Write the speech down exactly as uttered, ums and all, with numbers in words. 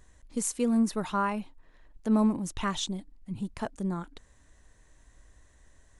His feelings were high, the moment was passionate, and he cut the knot.